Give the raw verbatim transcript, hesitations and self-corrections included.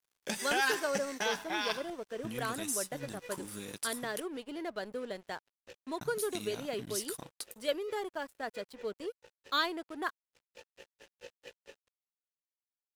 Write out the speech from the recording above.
వంశ గౌరవం కోసం ఎవరో ఒకరు ప్రాణం వడ్డక తప్పదు అన్నారు మిగిలిన బంధువులంతా. ముకుందుడు వెలి అయిపోయి జమీందారు కాస్తా చచ్చిపోతే ఆయనకున్న